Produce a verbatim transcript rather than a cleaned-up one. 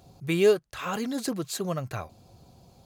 बेयो थारैनो जोबोद सोमोनांथाव!